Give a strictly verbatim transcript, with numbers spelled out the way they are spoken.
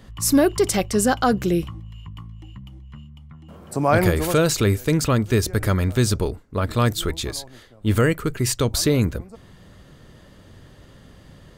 Smoke detectors are ugly. Okay, firstly, things like this become invisible, like light switches. You very quickly stop seeing them.